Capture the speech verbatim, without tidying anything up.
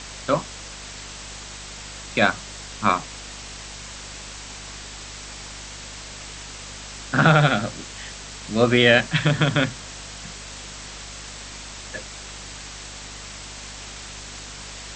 तो क्या? हाँ। वो भी है।